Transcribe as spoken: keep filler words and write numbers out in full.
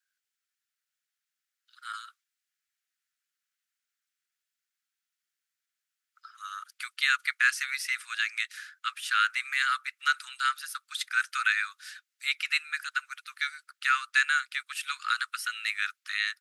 हाँ, हाँ, क्योंकि आपके पैसे भी सेफ हो जाएंगे। अब शादी में आप इतना धूमधाम से सब कुछ कर तो रहे हो, एक ही दिन में खत्म कर दो, क्योंकि क्या होता है ना कि कुछ लोग आना पसंद नहीं करते हैं।